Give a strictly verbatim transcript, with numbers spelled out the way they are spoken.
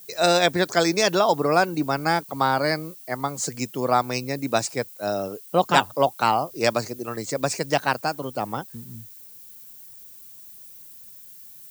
uh, episode kali ini adalah obrolan di mana kemarin emang segitu ramainya di basket uh, lokal. Ya, lokal, ya basket Indonesia, basket Jakarta terutama. Mm-hmm.